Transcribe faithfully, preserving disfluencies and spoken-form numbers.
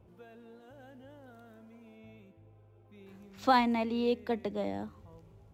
Finally ये cut गया।